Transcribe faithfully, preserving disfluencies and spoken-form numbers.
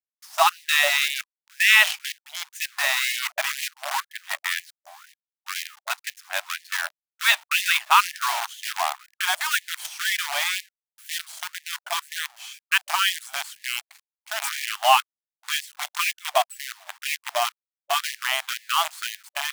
Sunday, Nash Pizza Day, and it's more than you asked for it. Let's get some headlines here. We have Alejandro Schiller, and I feel like we're straight away in Sergio coverage at times this week. Trying to read a lot this week, talking about film and talking about other random nonsense, and